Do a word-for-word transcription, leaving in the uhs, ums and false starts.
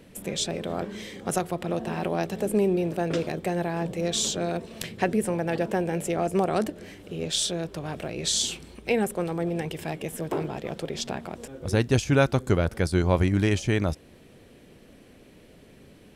az akvapalotáról, tehát ez mind-mind vendéget generált, és hát bízunk benne, hogy a tendencia az marad, és továbbra is. Én azt gondolom, hogy mindenki felkészülten várja a turistákat. Az Egyesület a következő havi ülésén az